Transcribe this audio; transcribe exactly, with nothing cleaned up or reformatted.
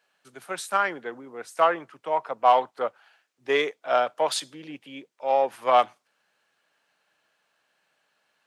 The first time that we were starting to talk about uh, the uh, possibility of uh,